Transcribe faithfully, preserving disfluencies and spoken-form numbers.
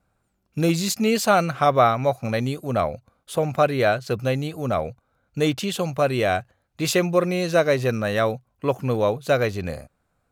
नैजिस्नि सान हाबा मावखांनायनि उनाव समफारिआ जोबनायनि उनाव नैथि समफारिआ दिसेम्बरनि जागायजेननायाव लखनऊआव जागायजेनो।